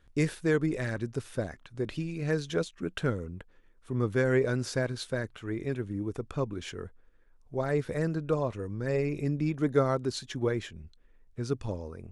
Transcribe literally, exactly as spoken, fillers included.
If there be added the fact that he has just returned from a very unsatisfactory interview with a publisher, wife and daughter may indeed regard the situation as appalling.